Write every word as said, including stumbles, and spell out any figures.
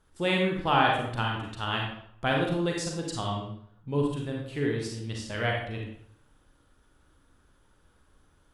Flame replied from time to time by little licks of the tongue, most of them curiously misdirected.